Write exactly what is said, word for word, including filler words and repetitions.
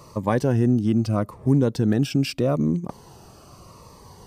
weiterhin jeden Tag hunderte Menschen sterben.